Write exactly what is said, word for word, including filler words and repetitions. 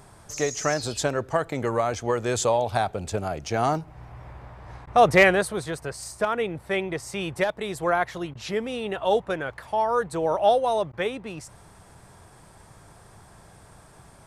Gate Transit Center parking garage where this all happened tonight. John? Oh, Dan, this was just a stunning thing to see. Deputies were actually jimmying open a car door, all while a baby